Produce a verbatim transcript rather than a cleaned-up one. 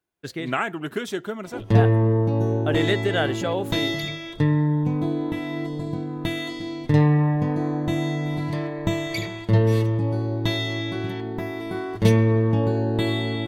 Det skete. Nej, du bliver kødt, jeg kører med dig selv. Ja. Og det er lidt det, der er det sjove, fordi...